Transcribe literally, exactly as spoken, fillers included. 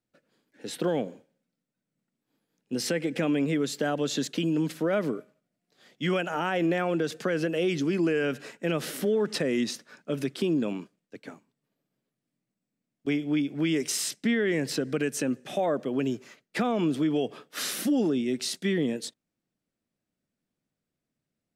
his throne. In the second coming, he will establish his kingdom forever. You and I now in this present age, we live in a foretaste of the kingdom to come. We, we, we experience it, but it's in part. But when he comes, we will fully experience